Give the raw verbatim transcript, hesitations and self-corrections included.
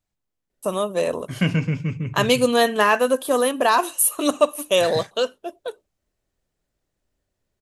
essa novela. Amigo, não é nada do que eu lembrava essa novela.